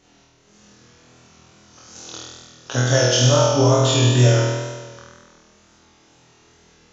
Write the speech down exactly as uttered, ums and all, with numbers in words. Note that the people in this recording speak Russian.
какая цена у акций сбера